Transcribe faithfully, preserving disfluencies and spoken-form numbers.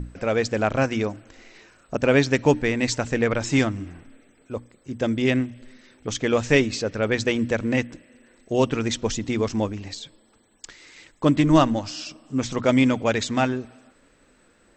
a través de la radio, a través de COPE en esta celebración, y también los que lo hacéis a través de Internet u otros dispositivos móviles. Continuamos nuestro camino cuaresmal